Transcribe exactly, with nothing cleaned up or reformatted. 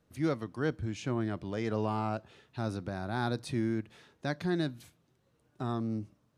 If you have a grip who's showing up late a lot, has a bad attitude, that kind of um,